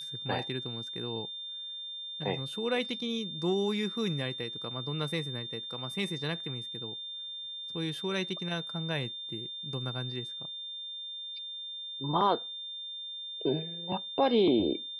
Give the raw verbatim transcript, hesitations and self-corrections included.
含まれてると思うんですけど、なんかそのはい。将来的にどういう風になりたいとか、まあどんな先生になりたいとか、まあ先生じゃなくてもいいんですけど、そういう将来的な考えってどんな感じですか？まあ、うんやっぱり、